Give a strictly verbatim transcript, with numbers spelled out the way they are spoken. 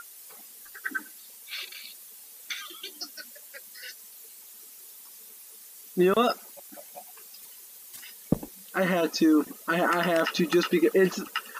You know what? I had to. I I have to just because it's.